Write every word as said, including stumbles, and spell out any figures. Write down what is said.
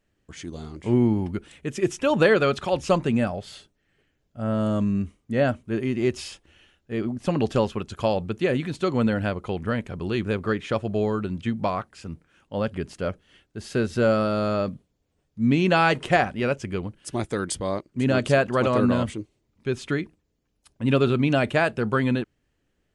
Horseshoe Lounge. Ooh, it's it's still there though. It's called something else. Um, yeah, it, it's it, someone will tell us what it's called, but yeah, you can still go in there and have a cold drink. I believe they have a great shuffleboard and jukebox and all that good stuff. This says uh, Mean-Eyed Cat. Yeah, that's a good one. It's my third spot. Mean-Eyed Cat, right on uh, Fifth Street. And you know, there's a Mean-Eyed Cat. They're bringing it